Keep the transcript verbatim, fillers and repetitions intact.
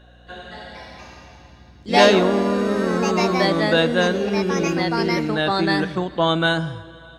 لينبذن في الحطمة